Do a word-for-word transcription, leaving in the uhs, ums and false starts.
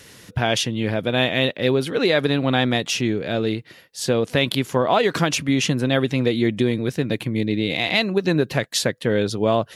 passion you have. And I, I, it was really evident when I met you, Ellie. So thank you for all your contributions and everything that you're doing within the community and within the tech sector as well.